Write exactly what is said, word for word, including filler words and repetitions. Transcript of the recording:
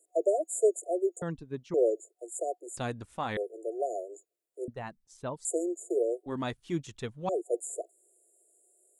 About six, I returned to the George and sat beside the fire in the lounge in that self-same chair where my fugitive wife had sat.